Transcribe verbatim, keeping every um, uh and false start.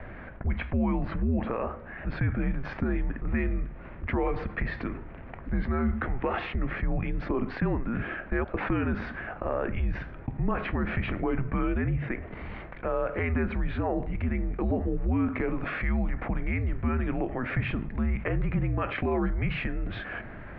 which boils water. The superheated steam then drives the piston. There's no combustion of fuel inside of cylinders. Now, a furnace uh, is a much more efficient way to burn anything. Uh, and as a result, you're getting a lot more work out of the fuel you're putting in, you're burning it a lot more efficiently, and you're getting much lower emissions.